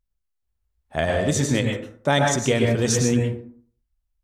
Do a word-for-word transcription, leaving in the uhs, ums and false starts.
Hey, this is Nick. Thanks again for listening.